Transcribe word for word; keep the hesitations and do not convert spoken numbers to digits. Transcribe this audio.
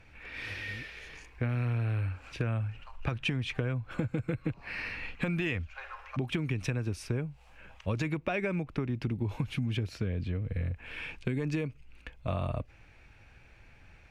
아, 자, 박주영 씨가요. 현디, 목 좀 괜찮아졌어요? 어제 그 빨간 목도리 두르고 주무셨어야죠. 예. 저희가 이제 아,